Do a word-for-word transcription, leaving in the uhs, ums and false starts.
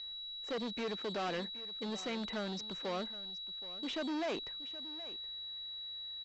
said his beautiful daughter, in the same tone as before. "We shall be late."